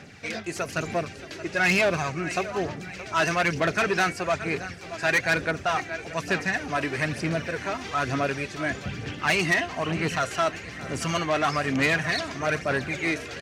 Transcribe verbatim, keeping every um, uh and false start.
इस अवसर पर इतना ही। और हम सबको आज हमारे बड़खल विधानसभा के सारे कार्यकर्ता उपस्थित हैं। हमारी बहन सीमा त्रिखा आज हमारे बीच में आई हैं और उनके साथ साथ सुमन वाला हमारी मेयर हैं, हमारे पार्टी के